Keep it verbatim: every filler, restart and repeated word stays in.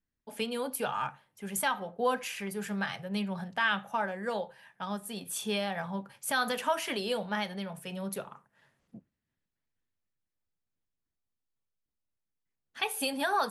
肥牛卷儿，就是下火锅吃，就是买的那种很大块儿的肉，然后自己切，然后像在超市里也有卖的那种肥牛卷儿，还行，挺好